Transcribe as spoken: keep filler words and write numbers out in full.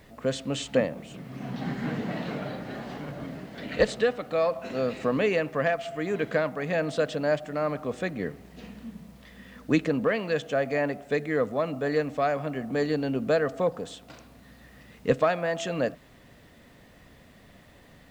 Christmas stamps. It's difficult uh, for me and perhaps for you to comprehend such an astronomical figure. We can bring this gigantic figure of one billion five hundred million into better focus if I mention that